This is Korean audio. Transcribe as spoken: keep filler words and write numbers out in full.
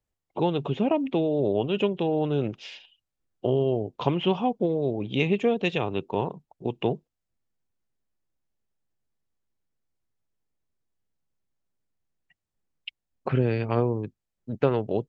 그거는 그 사람도 어느 정도는, 어, 감수하고 이해해줘야 되지 않을까? 그것도? 그래, 아유, 일단 뭐